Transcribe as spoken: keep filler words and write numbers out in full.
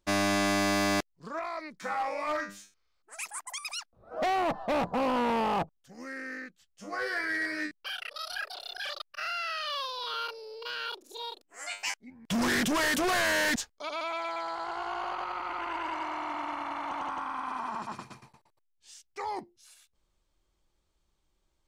Run, cowards! Tweet, tweet! I am magic! Tweet, tweet, tweet! Ah! Stop!